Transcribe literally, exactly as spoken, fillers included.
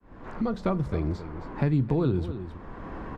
Amongst other things, heavy boilers